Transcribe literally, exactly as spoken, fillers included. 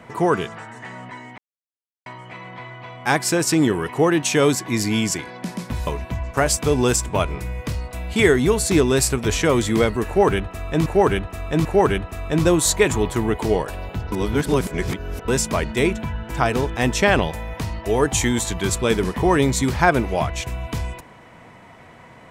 Recorded. Accessing your recorded shows is easy. Press the List button. Here you'll see a list of the shows you have recorded and recorded and recorded and those scheduled to record. List by date, title, and channel, or choose to display the recordings you haven't watched.